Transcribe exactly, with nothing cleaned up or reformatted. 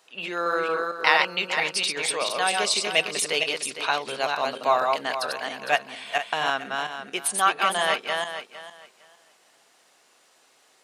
you're adding nutrients to your soil. Now, I guess you can make a mistake if you piled it up on the bark and that sort of thing, but um, it's not going to...